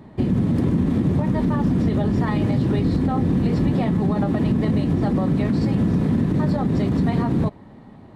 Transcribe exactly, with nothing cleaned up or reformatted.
For the fast civil signage bridge stop, please be careful when opening the bins above your seats, as objects may have